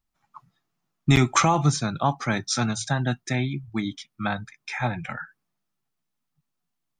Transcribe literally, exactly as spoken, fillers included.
New Crobuzon operates on a standard day-week-month calendar.